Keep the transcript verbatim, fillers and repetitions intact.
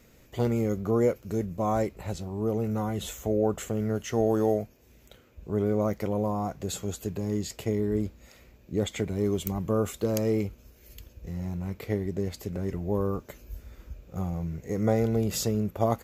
Plenty of grip, good bite. Has a really nice forward finger choil. Really like it a lot. This was today's carry. Yesterday was my birthday, and I carried this today to work. Um, it mainly seen pocket